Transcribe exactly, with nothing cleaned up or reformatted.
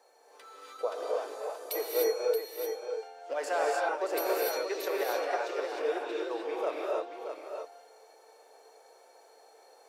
Quả quả tuyệt vời. Ngoài ra cũng có thể cầm trực tiếp trong nhà các chị em phụ nữ đồ mỹ phẩm.